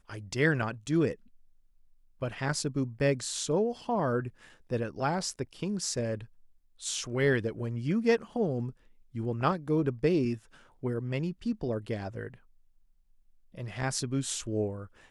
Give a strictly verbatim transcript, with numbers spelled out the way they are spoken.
I dare not do it." But Hassebu begged so hard that at last the king said, "Swear that when you get home you will not go to bathe where many people are gathered." And Hassebu swore,